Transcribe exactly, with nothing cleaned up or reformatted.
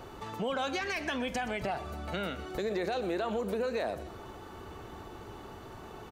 Mood हो गया ना एकदम मीठा मीठा। हम्म, लेकिन जेठालाल मेरा मूड बिगड़ गया।